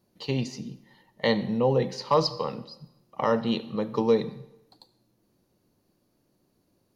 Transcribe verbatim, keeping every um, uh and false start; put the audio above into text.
Casey, and Nolik's husband, Artie McGlynn.